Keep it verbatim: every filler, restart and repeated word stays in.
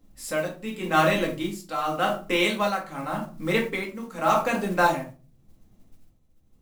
ਸੜਕ ਦੇ ਕਿਨਾਰੇ ਲੱਗੀ ਸਟਾਲ ਦਾ ਤੇਲ ਵਾਲਾ ਖਾਣਾ ਮੇਰੇ ਪੇਟ ਨੂੰ ਖਰਾਬ ਕਰ ਦਿੰਦਾ ਹੈ।